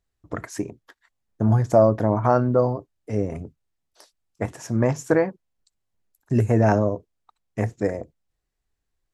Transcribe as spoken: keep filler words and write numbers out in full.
porque sí, hemos estado trabajando en este semestre. Les he dado este,